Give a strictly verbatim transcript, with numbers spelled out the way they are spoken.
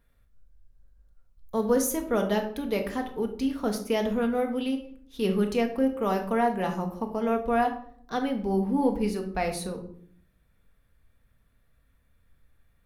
অৱশ্যে প্ৰডাক্টটো দেখাত অতি সস্তীয়া ধৰণৰ বুলি শেহতীয়াকৈ ক্ৰয় কৰা গ্ৰাহকসকলৰ পৰা আমি বহু অভিযোগ পাইছোঁ।